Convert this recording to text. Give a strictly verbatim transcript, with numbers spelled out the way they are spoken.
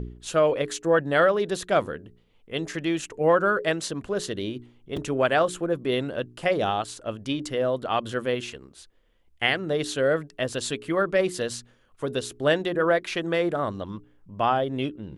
so extraordinarily discovered, introduced order and simplicity into what else would have been a chaos of detailed observations, and they served as a secure basis for the splendid erection made on them by Newton.